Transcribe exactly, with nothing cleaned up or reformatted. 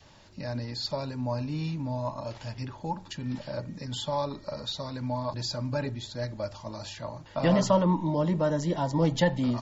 یعنی سال مالی ما تغییر خورد، چون این سال سال ما دسامبر بیست و یک بعد خلاص شود. یعنی سال مالی بعد از این از ماه جدی